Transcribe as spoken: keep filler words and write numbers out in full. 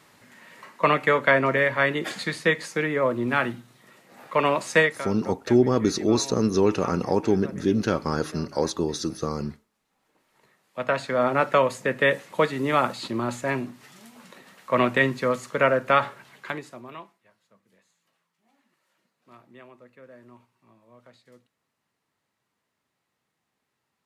Von Oktober bis Ostern sollte ein Auto mit Winterreifen ausgerüstet sein.